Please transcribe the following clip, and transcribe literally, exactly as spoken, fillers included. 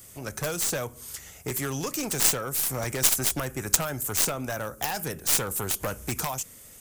on the coast. So if you're looking to surf, I guess this might be the time for some that are avid surfers, but be cautious.